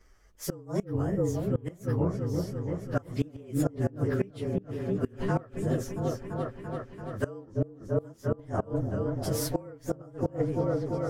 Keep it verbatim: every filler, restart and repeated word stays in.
So likewise, from this course, doth deviate sometimes the creature whose power possesses, though thus upheld, to swerve some other way,